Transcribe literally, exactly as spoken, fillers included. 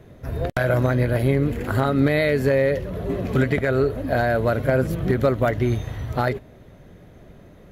रहमानिर्रहीम। हाँ, मैं as a political workers people party आज